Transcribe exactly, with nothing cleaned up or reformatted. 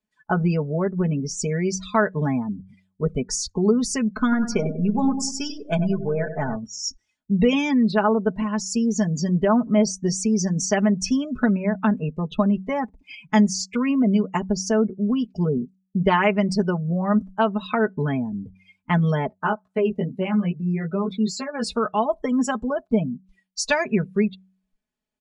of the award-winning series Heartland, with exclusive content you won't see anywhere else. Binge all of the past seasons and don't miss the season seventeen premiere on April twenty-fifth and stream a new episode weekly. Dive into the warmth of Heartland and let Up Faith and Family be your go-to service for all things uplifting. Start your free